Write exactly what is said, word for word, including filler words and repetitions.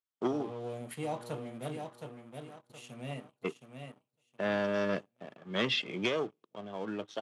قُل. هو في أكتر من بلد، أكتر من بلد، الشمال، أ الشمال. آآ ماشي جاوب وأنا هاقول لك صح